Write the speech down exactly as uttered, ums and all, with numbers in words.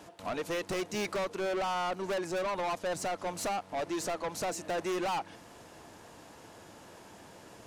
En effet, Tahiti contre la Nouvelle-Zélande, on va faire ça comme ça, on va dire ça comme ça, c'est-à-dire là.